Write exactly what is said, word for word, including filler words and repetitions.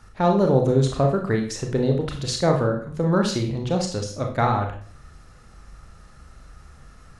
How little those clever Greeks had been able to discover of the mercy and justice of God.